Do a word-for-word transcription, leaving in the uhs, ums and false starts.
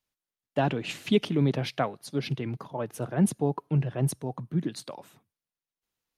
Dadurch vier Kilometer Stau zwischen dem Kreuz Rendsburg und Rendsburg-Büdelsdorf.